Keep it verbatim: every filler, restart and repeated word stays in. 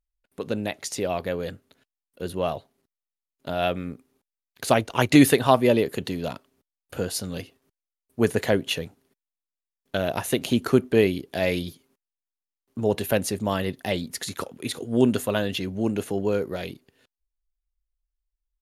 put the next Thiago in as well. Um, because I, I do think Harvey Elliott could do that, personally, with the coaching. Uh, I think he could be a more defensive-minded eight, because he's got, he's got wonderful energy, wonderful work rate.